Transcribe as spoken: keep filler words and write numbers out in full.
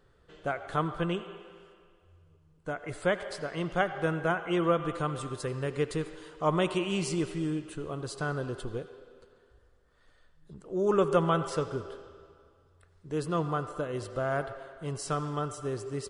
that company, that effect, that impact, then that era becomes, you could say, negative. I'll make it easier for you to understand a little bit. All of the months are good. There's no month that is bad. In some months there's this